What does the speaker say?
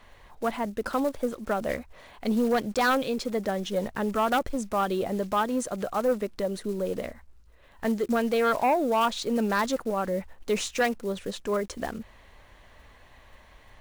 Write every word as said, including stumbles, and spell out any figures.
what had become of his brother, and he went down into the dungeon, and brought up his body and the bodies of the other victims who lay there. And th- when they were all washed in the magic water, their strength was restored to them.